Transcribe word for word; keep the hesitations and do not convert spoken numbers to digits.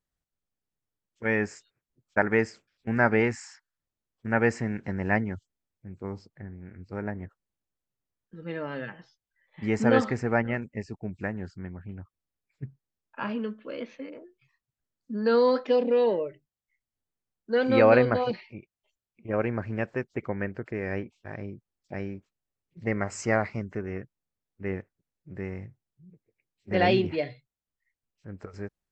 Pues tal vez una vez, una vez en, en el año, en todos, en, en todo el año. No me lo hagas. Y esa vez que No, se bañan es su cumpleaños, me imagino. ay, no puede ser. No, qué horror. No, Y no, ahora no, no. imagi- y, y ahora imagínate, te comento que hay, hay, hay demasiada gente de, de, de, de De la la India. India. Entonces,